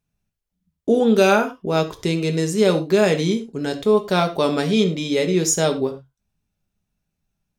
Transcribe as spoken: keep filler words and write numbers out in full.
Unga wa kutengenezea ugali unatoka kwa mahindi yaliyosagwa.